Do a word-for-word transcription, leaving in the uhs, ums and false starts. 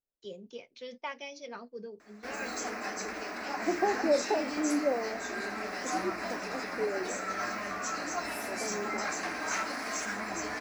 点点，就是大概是老虎的五分之二次方的点点。我太清楚了。